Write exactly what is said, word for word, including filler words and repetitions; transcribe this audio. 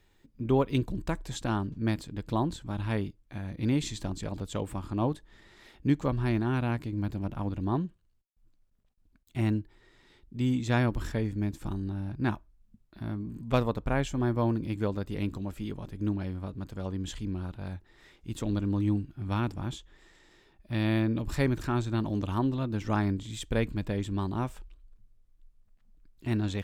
Door in contact te staan met de klant, waar hij uh, in eerste instantie altijd zo van genoot. Nu kwam hij in aanraking met een wat oudere man. En die zei op een gegeven moment van, uh, nou, uh, wat wordt de prijs van mijn woning? Ik wil dat die één komma vier wordt. Ik noem even wat, maar terwijl die misschien maar uh, iets onder een miljoen waard was. En op een gegeven moment gaan ze dan onderhandelen. Dus Ryan die spreekt met deze man af. En dan zegt